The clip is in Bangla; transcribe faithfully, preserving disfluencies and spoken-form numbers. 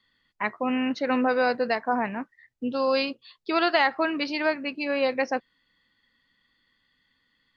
এখন সেরকম ভাবে হয়তো দেখা হয় না, কিন্তু ওই কি বলতো, এখন বেশিরভাগ দেখি ওই একটা